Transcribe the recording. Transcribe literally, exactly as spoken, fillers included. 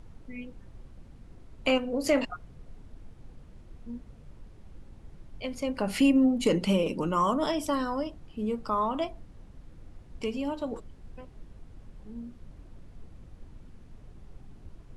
Đấy. Em cũng xem em xem cả phim chuyển thể của nó nữa hay sao ấy, hình như có đấy. Cái gì hot cho bộ. Ừ.